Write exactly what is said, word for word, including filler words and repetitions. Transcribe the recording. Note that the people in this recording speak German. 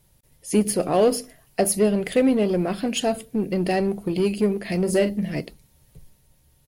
Sieht so aus, als wären kriminelle Machenschaften in deinem Kollegium keine Seltenheit.